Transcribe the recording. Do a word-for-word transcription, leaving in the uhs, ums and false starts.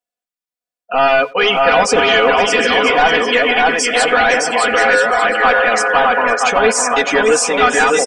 Uh, what you can also do is if you haven't yet, you can subscribe on your podcast platform of choice. If you're listening on Apple